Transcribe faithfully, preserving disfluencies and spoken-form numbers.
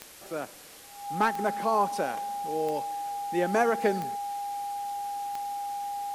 for Magna Carta or the American